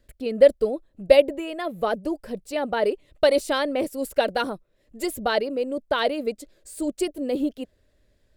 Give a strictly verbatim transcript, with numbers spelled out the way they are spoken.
ਕੇਂਦਰ ਤੋਂ ਬੈੱਡ ਦੇ ਇਹਨਾਂ ਵਾਧੂ ਖ਼ਰਚਿਆਂ ਬਾਰੇ ਪਰੇਸ਼ਾਨ ਮਹਿਸੂਸ ਕਰਦਾ ਹਾਂ ਜਿਸ ਬਾਰੇ ਮੈਨੂੰ ਤਾਰੇ ਵਿੱਚ ਸੂਚਿਤ ਨਹੀਂ ਕੀਤਾ ਗਿਆ।